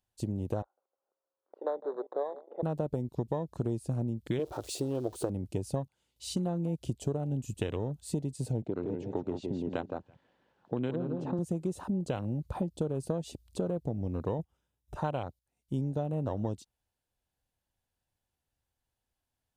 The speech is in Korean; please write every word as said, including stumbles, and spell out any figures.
집니다. 지난주부터 캐나다 밴쿠버 그레이스 한인교회 박신일 목사님께서 신앙의 기초라는 주제로 시리즈 설교를 해주고 계십니다. 오늘은 창세기 삼 장 팔 절에서 십 절의 본문으로 타락, 인간의 넘어짐,